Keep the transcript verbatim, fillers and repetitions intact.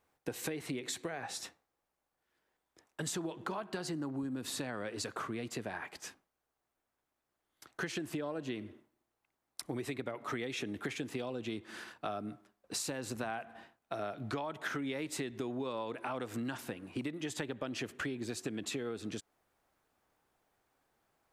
the faith he expressed. And so what God does in the womb of Sarah is a creative act. Christian theology, when we think about creation, Christian theology um, says that uh, God created the world out of nothing. He didn't just take a bunch of pre-existing materials and just